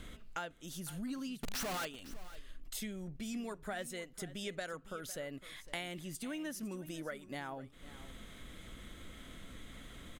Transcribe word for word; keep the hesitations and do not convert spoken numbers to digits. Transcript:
uh, he's really trying to be more present, to be a better person, and he's doing this movie right now